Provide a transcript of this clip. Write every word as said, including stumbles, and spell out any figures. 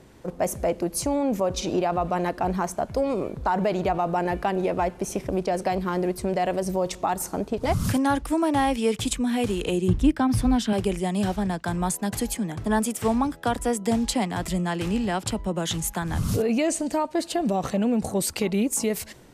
Որպես պետություն, ոչ իրավաբանական հաստատում, տարբեր իրավաբանական եւ այդպիսի միջազգային հանրություն դեռևս ոչ պարզ խնդիրներ։ Քննարկվում է նաեւ երգիչ Մհերի, Էրիկի կամ Սոնա Շահագերդյանի հավանական մասնակցությունը։ Նրանցից ոմանք կարծես դեմ չեն ադրենալինի լավ չափաբաժին ստանալ։ Ես ընդհանրապես չեմ վախենում իմ խոսքերից եւ